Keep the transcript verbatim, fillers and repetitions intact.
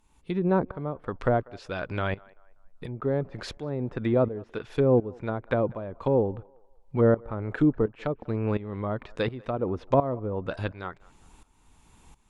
He did not come out for practice that night, and Grant explained to the others that Phil was knocked out by a cold, whereupon Cooper chucklingly remarked that he thought it was Barville that had knocked him.